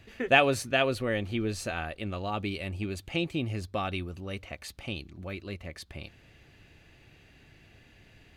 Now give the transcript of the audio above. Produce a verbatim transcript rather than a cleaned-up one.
that was that was wherein he was uh, in the lobby and he was painting his body with latex paint, white latex paint.